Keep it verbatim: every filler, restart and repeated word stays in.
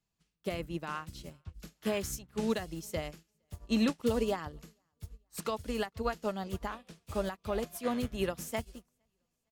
che è vivace, che è sicura di sé. Il look L'Oréal. Scopri la tua tonalità con la collezione di rossetti